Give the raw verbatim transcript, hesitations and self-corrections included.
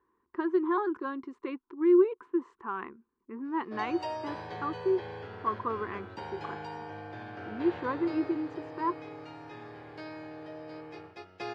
Cousin Helen's going to stay three weeks this time. Isn't that nice? Asked Elsie, while Clover anxiously questioned. Are you sure that you didn't suspect?